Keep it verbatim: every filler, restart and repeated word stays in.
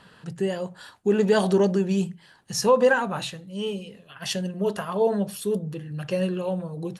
بتاعه، واللي بياخده راضي بيه. بس هو بيلعب عشان ايه؟ عشان المتعة، هو مبسوط بالمكان اللي هو موجود